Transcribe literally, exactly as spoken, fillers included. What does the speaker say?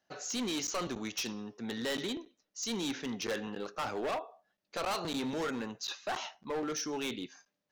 sin yisandwič n tmellalin, sin yifenǧalen n lqahwa, kraḍ n yimuren n tteffaḥ, ma ulac aɣilif.